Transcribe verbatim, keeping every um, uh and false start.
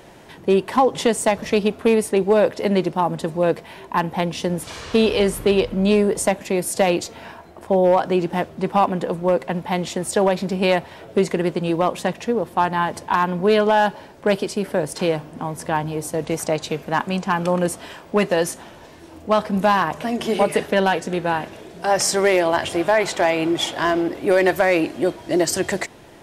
the Culture Secretary. He'd previously worked in the Department of Work and Pensions. He is the new Secretary of State for the De- Department of Work and Pensions. Still waiting to hear who's going to be the new Welsh Secretary. We'll find out, and we'll uh, break it to you first here on Sky News, so do stay tuned for that. Meantime, Lorna's with us. Welcome back. Thank you. What's it feel like to be back? Uh, surreal, actually, very strange. Um, you're in a very, you're in a sort of cocoon